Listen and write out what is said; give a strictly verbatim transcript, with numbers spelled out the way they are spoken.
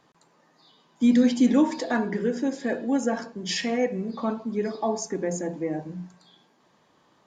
Die durch die Luftangriffe verursachten Schäden konnten jedoch ausgebessert werden.